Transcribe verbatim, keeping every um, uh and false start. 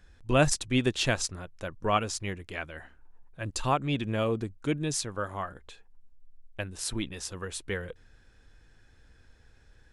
Blessed be the chestnut that brought us near together, and taught me to know the goodness of her heart and the sweetness of her spirit.